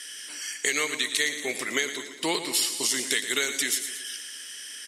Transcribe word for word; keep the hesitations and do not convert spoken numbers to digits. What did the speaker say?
Em nome de quem cumprimento todos os integrantes